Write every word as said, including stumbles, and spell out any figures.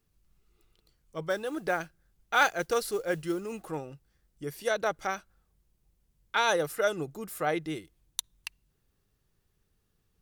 Ɔbɛnem da a ɛtɔ so aduonu nkron yɛ fiada pa a yɛfrɛ no Good Friday.